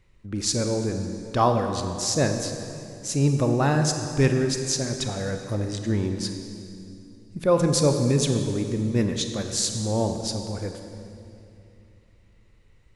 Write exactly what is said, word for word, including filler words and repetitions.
be settled in dollars and cents, seemed the last bitterest satire upon his dreams. He felt himself miserably diminished by the smallness of what had